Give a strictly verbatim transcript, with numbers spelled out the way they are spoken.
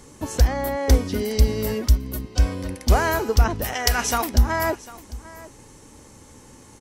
Sente quando bater a saudade.